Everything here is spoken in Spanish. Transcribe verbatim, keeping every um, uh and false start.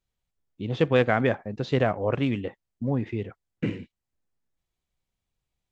y no se puede cambiar. Entonces era horrible, muy fiero.